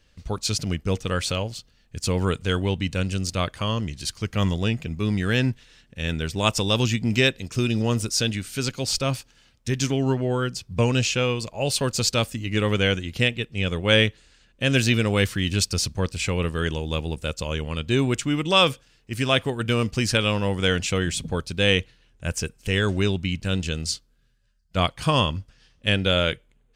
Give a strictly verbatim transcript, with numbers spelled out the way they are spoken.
support system. We built it ourselves. It's over at there will be dungeons dot com. You just click on the link and boom, you're in. And there's lots of levels you can get, including ones that send you physical stuff, digital rewards, bonus shows, all sorts of stuff that you get over there that you can't get any other way. And there's even a way for you just to support the show at a very low level if that's all you want to do, which we would love. If you like what we're doing, please head on over there and show your support today. That's at there will be dungeons dot com. And uh,